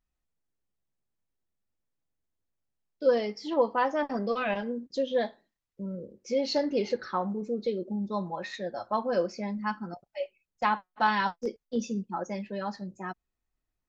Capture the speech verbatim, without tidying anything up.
对，其实我发现很多人就是，嗯，其实身体是扛不住这个工作模式的，包括有些人他可能会加班啊，硬性条件说要求你加班。